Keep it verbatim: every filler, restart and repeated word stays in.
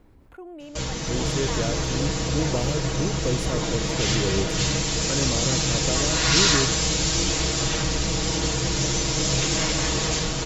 พรุ่งนี้ในวันที่છે ત્યારથી હું બહાર ખૂબ પૈસા ખર્ચ કરી રહ્યો છું અને મારા ખાતામાં ખૂબ